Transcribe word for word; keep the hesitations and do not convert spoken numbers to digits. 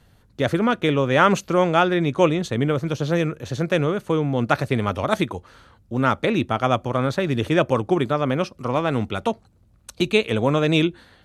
que afirma que lo de Armstrong, Aldrin y Collins en mil novecientos sesenta y nueve fue un montaje cinematográfico, una peli pagada por la NASA y dirigida por Kubrick nada menos, rodada en un plató, y que el bueno de Neil